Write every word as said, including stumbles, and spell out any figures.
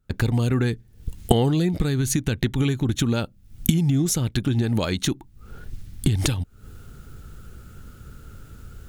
ഹാക്കർമാരുടെ online privacy തട്ടിപ്പുകളെക്കുറിച്ചുള്ള ഈ news article ഞാൻ വായിച്ചു. എൻ്റെ